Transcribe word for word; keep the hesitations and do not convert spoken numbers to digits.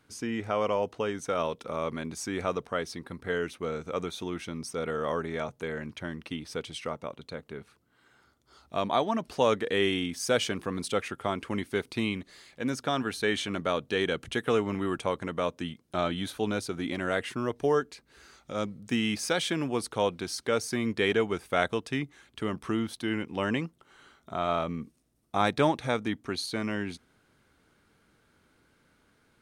see how it all plays out um, and to see how the pricing compares with other solutions that are already out there in turnkey, such as Dropout Detective. Um, I want to plug a session from InstructureCon twenty fifteen in this conversation about data, particularly when we were talking about the uh, usefulness of the interaction report. Uh, the session was called Discussing Data with Faculty to Improve Student Learning. Um, I don't have the presenters